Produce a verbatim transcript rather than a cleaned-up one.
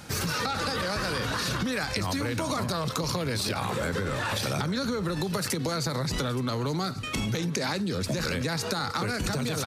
Bájale, bájale. Mira, no, estoy hombre, un poco no. hasta los cojones. Ya, hombre, pero... A mí lo que me preocupa es que puedas arrastrar una broma veinte años. Deja, ya está. Ahora cambia.